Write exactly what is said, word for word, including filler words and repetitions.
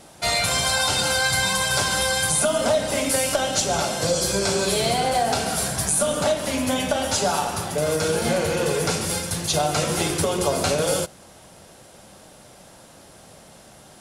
Gió hết đêm nay ta trả đời, gió hết đêm nay ta trả đời, trả hết tình tôi còn nhớ.